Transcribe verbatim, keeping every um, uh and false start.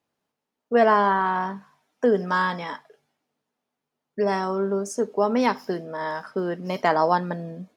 เวลาตื่นมาเนี่ย แล้วรู้สึกว่าไม่อยากตื่นมา คือในแต่ละวันมัน